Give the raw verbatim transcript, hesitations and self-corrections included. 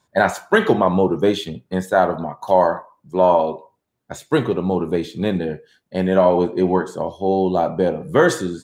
And I sprinkle my motivation inside of my car vlog. I sprinkle the motivation in there, and it always, it works a whole lot better versus